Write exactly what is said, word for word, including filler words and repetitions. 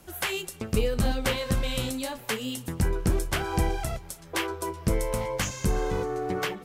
Feel the rhythm in your feet.